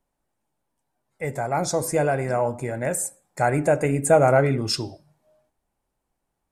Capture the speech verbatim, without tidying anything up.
Eta lan sozialari dagokionez, karitate hitza darabil duzu.